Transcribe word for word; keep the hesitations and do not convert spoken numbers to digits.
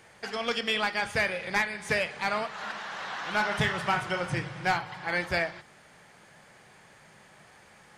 You're gonna look at me like I said it, and I didn't say it. I don't, I'm not gonna take responsibility. No, I didn't say it.